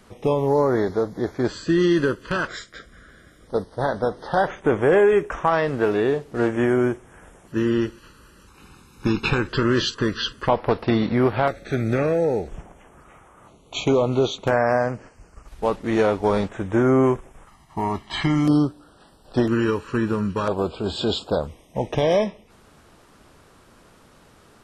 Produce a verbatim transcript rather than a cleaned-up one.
Don't worry, that if you see the text, the, the text very kindly reviews the, the characteristics, property. You have to know to understand what we are going to do for two degree of freedom vibratory system. Okay?